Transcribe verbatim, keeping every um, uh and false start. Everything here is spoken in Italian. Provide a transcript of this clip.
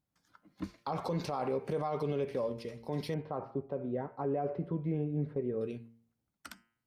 Al contrario, prevalgono le piogge, concentrate tuttavia alle altitudini inferiori.